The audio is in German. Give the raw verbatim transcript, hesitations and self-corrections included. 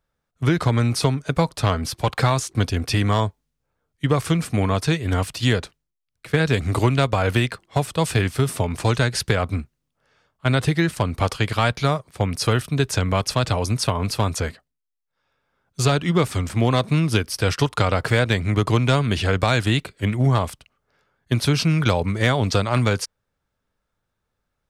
Willkommen zum Epoch Times Podcast mit dem Thema Über fünf Monate inhaftiert. Querdenken-Gründer Ballweg hofft auf Hilfe vom Folterexperten. Ein Artikel von Patrick Reitler vom zwölften Dezember zweitausendzweiundzwanzig. Seit über fünf Monaten sitzt der Stuttgarter Querdenken-Begründer Michael Ballweg in U-Haft. Inzwischen glauben er und sein Anwalt